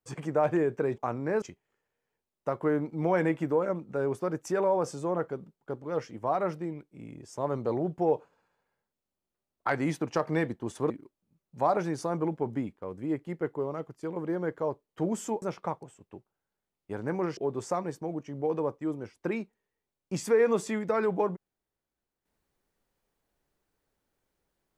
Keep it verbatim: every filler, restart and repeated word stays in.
Osijek i dalje je treći, a ne znači. Tako je moj neki dojam da je u stvari cijela ova sezona, kad, kad pogledaš i Varaždin i Slaven Belupo, ajde Istor čak ne bi tu svrli. Varaždin i Slaven Belupo bi, kao dvije ekipe koje onako cijelo vrijeme kao tu su, znaš kako su tu. Jer ne možeš od osamnaest mogućih bodova ti uzmeš tri i svejedno si i dalje u borbi.